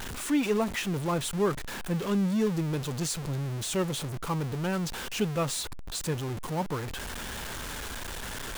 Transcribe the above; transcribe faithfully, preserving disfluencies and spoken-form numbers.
free election of life's work, and unyielding mental discipline in the service of the common demands should thus steadily cooperate.